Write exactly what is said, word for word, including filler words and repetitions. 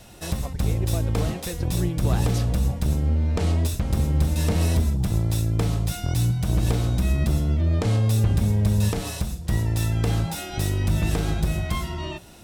propagated by the Blancfeds of Greenblatt.